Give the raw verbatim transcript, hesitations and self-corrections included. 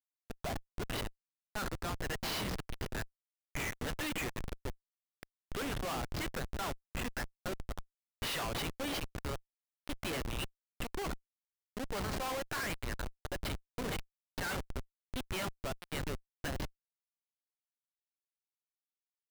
那和刚才的气质绝对绝对。所以说啊，基本上我们去买车小型微型车一点零就够了。如果是稍微大一点的，紧凑型加入一点五到一点六。